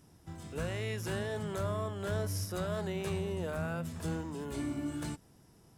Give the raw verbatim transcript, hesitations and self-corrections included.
Blazing on a sunny afternoon.